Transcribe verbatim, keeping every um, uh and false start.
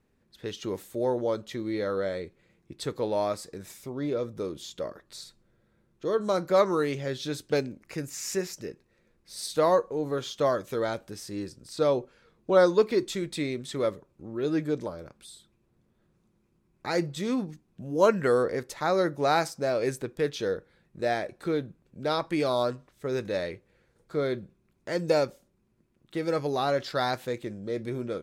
He's pitched to a four point one two E R A. He took a loss in three of those starts. Jordan Montgomery has just been consistent, start over start throughout the season. So when I look at two teams who have really good lineups, I do wonder if Tyler Glasnow is the pitcher that could not be on for the day, could end up giving up a lot of traffic, and maybe, who knows,